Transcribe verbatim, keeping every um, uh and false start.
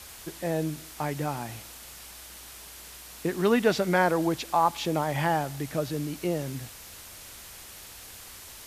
and I die. It really doesn't matter which option I have, because in the end,